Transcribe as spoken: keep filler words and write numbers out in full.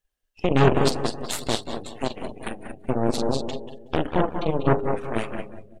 He noticed Stephen's headache and he resolved and hoped he would refrain.